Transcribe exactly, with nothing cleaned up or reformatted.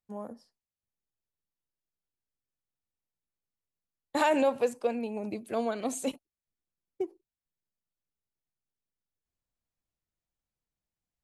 Vamos. Ah, no, pues con ningún diploma, no sé.